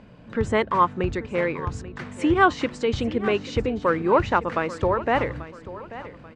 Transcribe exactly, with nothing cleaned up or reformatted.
percent off major carriers. See how ShipStation can make shipping for your Shopify store better.